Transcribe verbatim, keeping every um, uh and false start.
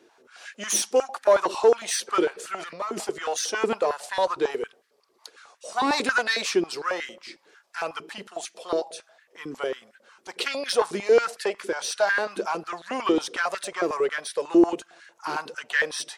You spoke by the Holy Spirit through the mouth of your servant our father David. Why do the nations rage and the peoples plot in vain? The kings of the earth take their stand, and the rulers gather together against the Lord and against